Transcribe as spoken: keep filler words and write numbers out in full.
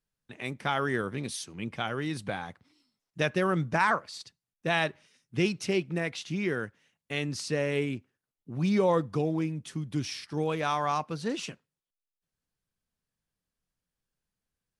and Kyrie Irving, assuming Kyrie is back, that they're embarrassed, that they take next year and say, we are going to destroy our opposition.